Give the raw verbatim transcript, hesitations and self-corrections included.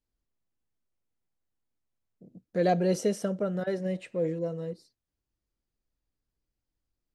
Pra ele abrir exceção pra nós, né? Tipo, ajudar nós.